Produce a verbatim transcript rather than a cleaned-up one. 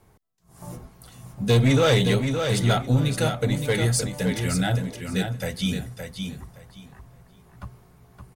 Debido a ello, Debido a ello es la única, la única periferia septentrional de Tallin.